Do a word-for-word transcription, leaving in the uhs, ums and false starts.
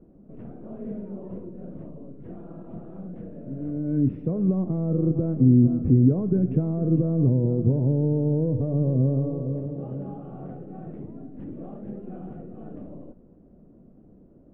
انشالله اربعین پیاده کربلا با